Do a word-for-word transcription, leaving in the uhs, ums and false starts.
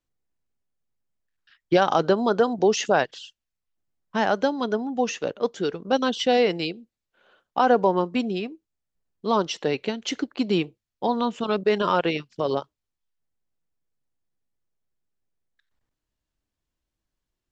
Ya adam adam boş ver. Hay adam adamı boş ver. Atıyorum ben aşağıya ineyim. Arabama bineyim. Lunch'tayken çıkıp gideyim. Ondan sonra beni arayın falan.